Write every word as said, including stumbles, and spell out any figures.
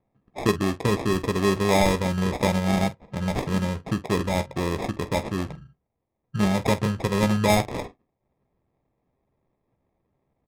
should be closer to the river live on this on and off. I'm not going to too close off the super flashes. Now I'll jump into the running backs.